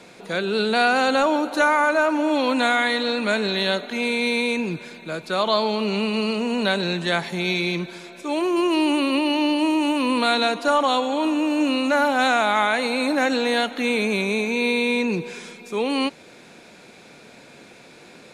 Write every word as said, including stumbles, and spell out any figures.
كلا لو تعلمون علم اليقين لترون الجحيم ثم لترونها عين اليقين ثم